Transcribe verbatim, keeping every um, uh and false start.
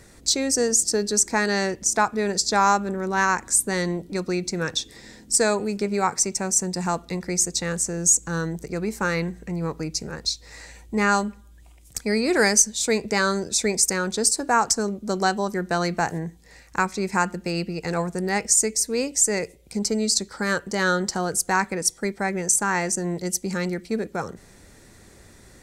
chooses to just kind of stop doing its job and relax, then you'll bleed too much. So we give you oxytocin to help increase the chances um, that you'll be fine and you won't bleed too much. Now, your uterus shrink down, shrinks down just to about to the level of your belly button after you've had the baby, and over the next six weeks it continues to cramp down till it's back at its pre-pregnant size and it's behind your pubic bone.